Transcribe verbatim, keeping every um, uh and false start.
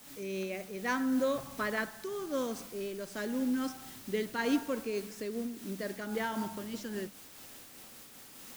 eh, eh, dando para todos eh, los alumnos del país, porque según intercambiábamos con ellos,